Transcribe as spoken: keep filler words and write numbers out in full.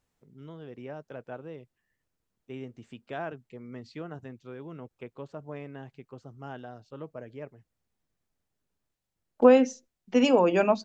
Uno debería tratar de, de identificar qué mencionas dentro de uno, qué cosas buenas, qué cosas malas, solo para guiarme. Pues te digo, yo no